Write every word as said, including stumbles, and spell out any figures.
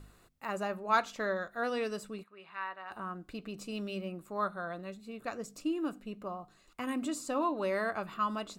as I've watched her earlier this week, we had a um, P P T meeting for her, and there's, you've got this team of people, and I'm just so aware of how much